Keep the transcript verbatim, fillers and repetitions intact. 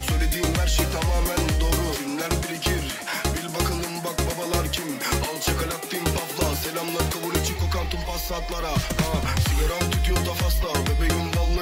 Söylediğim her şey tamamen doğru. Filmler birikir, bil bakalım bak babalar kim. Alçak alaktim pafla, selamlar kabul için kokan tüm passatlara. Ha, sigaram tütüyor da fazla, bebeğim vallahi